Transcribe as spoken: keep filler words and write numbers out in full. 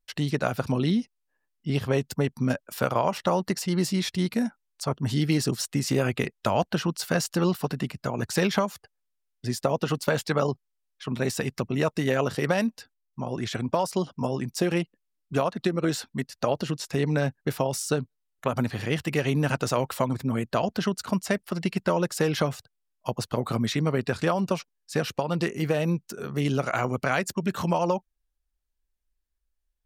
Steigt einfach mal ein. Ich will mit einem Veranstaltungshinweis einsteigen. Das hat einen Hinweis auf das diesjährige Datenschutzfestival von der digitalen Gesellschaft. Das ist das Datenschutzfestival, ist unterdessen etablierte jährliche Event. Mal ist er in Basel, mal in Zürich. Ja, da tun wir uns mit Datenschutzthemen befassen. Ich glaube, wenn ich mich richtig erinnere, hat das angefangen mit dem neuen Datenschutzkonzept von der digitalen Gesellschaft. Aber das Programm ist immer wieder ein bisschen anders. Sehr spannendes Event, weil er auch ein breites Publikum anlockt.